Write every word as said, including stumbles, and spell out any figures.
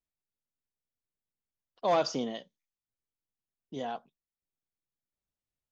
Oh, I've seen it. Yeah.